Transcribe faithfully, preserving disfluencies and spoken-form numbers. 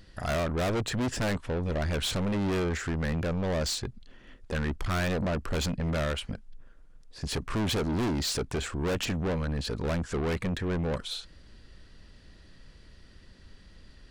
I ought rather to be thankful that I have so many years remained unmolested than repine at my present embarrassment, since it proves at least that this wretched woman is at length awakened to remorse.